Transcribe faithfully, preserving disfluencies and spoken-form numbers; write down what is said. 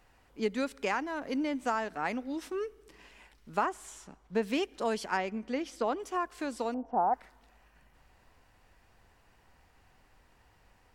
Ihr dürft gerne in den Saal reinrufen. Was bewegt euch eigentlich Sonntag für Sonntag